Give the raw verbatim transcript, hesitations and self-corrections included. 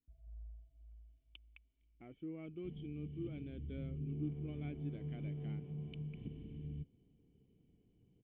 Hafi woaɖo tsinokplu ene ɖe nuɖukplɔ la dzi ɖekaɖeka.